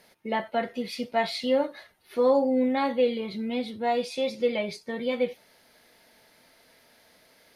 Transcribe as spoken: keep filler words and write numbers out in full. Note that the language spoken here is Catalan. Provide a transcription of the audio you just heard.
La participació fou una de les més baixes de la història de França.